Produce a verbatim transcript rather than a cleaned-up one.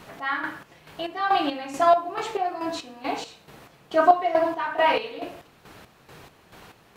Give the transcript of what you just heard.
tá? Então, meninas, são algumas perguntinhas que eu vou perguntar para ele.